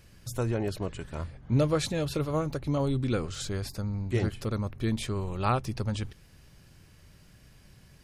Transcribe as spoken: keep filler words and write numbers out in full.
w Stadionie Smoczyka? No właśnie obserwowałem taki mały jubileusz. Jestem Pięć. dyrektorem od pięciu lat i to będzie